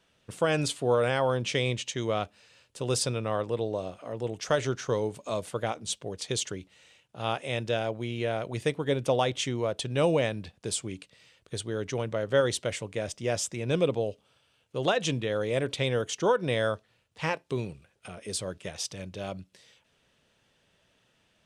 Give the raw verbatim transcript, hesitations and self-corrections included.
friends for an hour and change to uh, to listen in our little uh, our little treasure trove of forgotten sports history. Uh, and uh, we uh, we think we're going to delight you uh, to no end this week because we are joined by a very special guest. Yes, the inimitable, the legendary entertainer extraordinaire, Pat Boone uh, is our guest. And um,